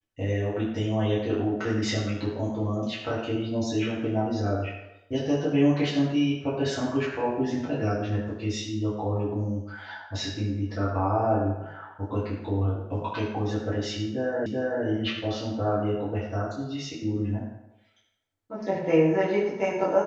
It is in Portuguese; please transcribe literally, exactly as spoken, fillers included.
eh, obtenham aí aque o credenciamento o quanto antes, para que eles não sejam penalizados. E até também uma questão de proteção para os próprios empregados, né, porque se ocorre algum acidente de trabalho ou qualquer coi ou qualquer coisa parecida, eles possam estar ali acobertados e seguros, né. Com certeza, a gente tem toda